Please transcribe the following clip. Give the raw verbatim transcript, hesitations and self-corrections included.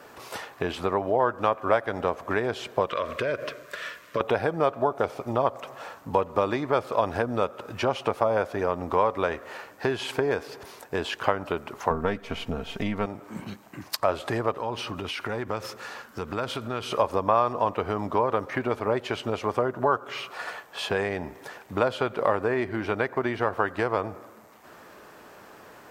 is the reward not reckoned of grace, but of debt. But to him that worketh not, but believeth on him that justifieth the ungodly, his faith is counted for righteousness. Even as David also describeth the blessedness of the man unto whom God imputeth righteousness without works, saying, Blessed are they whose iniquities are forgiven,